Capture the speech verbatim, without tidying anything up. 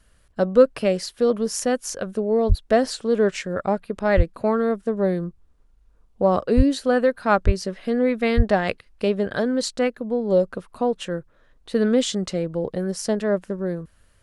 A bookcase filled with sets of the world's best literature occupied a corner of the room, while oozed leather copies of Henry Van Dyke gave an unmistakable look of culture to the mission table in the center of the room.